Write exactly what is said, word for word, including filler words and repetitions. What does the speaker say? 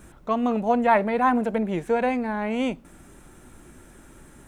ก็มึงพ่นใหญ่ไม่ได้มึงจะเป็นผีเสื้อได้ไง